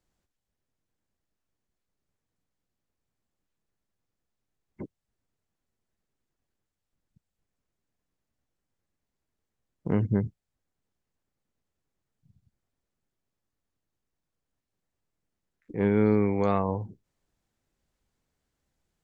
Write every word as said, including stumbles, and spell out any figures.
Ujú. Uh, wow.